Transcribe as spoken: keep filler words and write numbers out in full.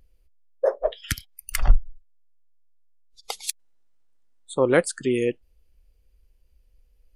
So let's create